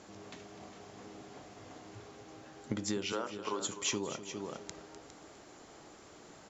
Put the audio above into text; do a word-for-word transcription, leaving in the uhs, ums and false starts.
где жар против пчела